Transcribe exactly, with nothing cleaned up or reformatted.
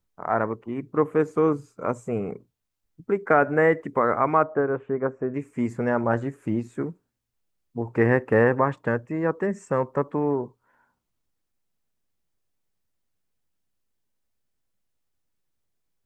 Caramba, que professores, assim, complicado, né? Tipo, a, a matéria chega a ser difícil, né? A mais difícil, porque requer bastante atenção, tanto.